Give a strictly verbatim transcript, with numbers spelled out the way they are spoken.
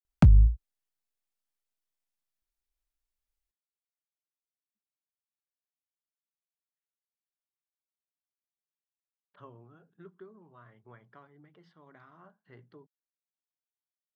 Thường á, lúc trước ngoài ngoài coi mấy cái show đó thì tui